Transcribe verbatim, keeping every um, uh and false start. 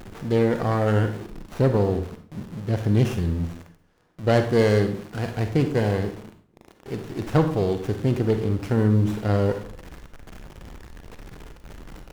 there are several definitions, but uh, I, I think uh, it, it's helpful to think of it in terms uh,